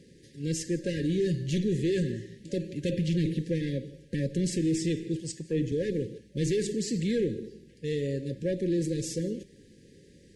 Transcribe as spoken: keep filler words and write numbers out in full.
na Secretaria de Governo. Está tá pedindo aqui para transferir esse recurso para a Secretaria de Obra, mas eles conseguiram, é, na própria legislação,